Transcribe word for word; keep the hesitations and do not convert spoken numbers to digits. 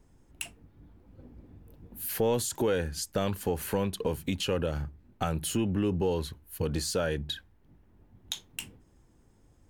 Four square stand for front of each other and two blue balls for the side.